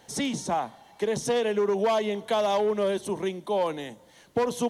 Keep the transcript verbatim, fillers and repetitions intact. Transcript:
Precisa crecer el Uruguay en cada uno de sus rincones. Por su